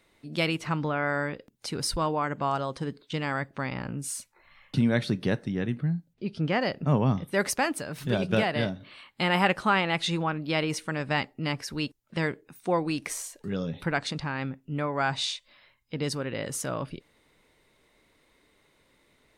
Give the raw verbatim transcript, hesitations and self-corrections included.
Yeti tumbler to a Swell water bottle to the generic brands. Can you actually get the Yeti brand? You can get it. Oh, wow. They're expensive, but yeah, you can that, get it. Yeah. And I had a client actually who wanted Yetis for an event next week. They're four weeks really production time, no rush. It is what it is. So if you...